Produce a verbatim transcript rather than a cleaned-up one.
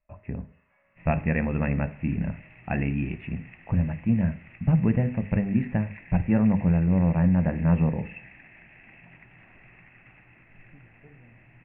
Occhio, partiremo domani mattina alle dieci. Quella mattina Babbo ed Elfo apprendista partirono con la loro renna dal naso rosso.